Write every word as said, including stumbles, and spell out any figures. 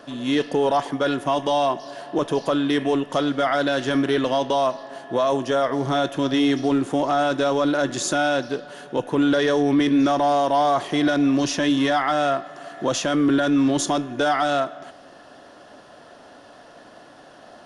تضيق رحب الفضاء وتقلب القلب على جمر الغضاء، وأوجاعها تذيب الفؤاد والأجساد، وكل يوم نرى راحلا مشيعا وشملا مصدعا.